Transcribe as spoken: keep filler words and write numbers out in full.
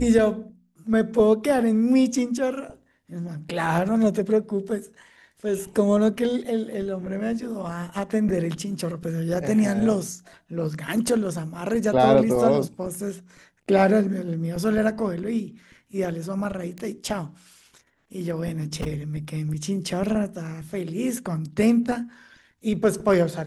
Y yo, ¿me puedo quedar en mi chinchorro? Y el man, claro, no te preocupes. Pues como no que el, el- el hombre me ayudó a atender el chinchorro, pues ellos ya tenían Ajá. los, los ganchos, los amarres, ya todo Claro, listo a los todo. postes. Claro, el, el mío solo era cogerlo y, y darle su amarradita y chao. Y yo, bueno, chévere, me quedé en mi chinchorra, estaba feliz, contenta. Y pues podía usar